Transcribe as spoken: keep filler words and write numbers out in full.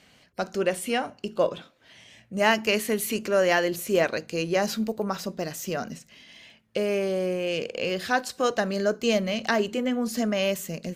facturación y cobro, ya que es el ciclo de A del cierre, que ya es un poco más operaciones. Eh, el HubSpot también lo tiene. Ahí tienen un C M S. El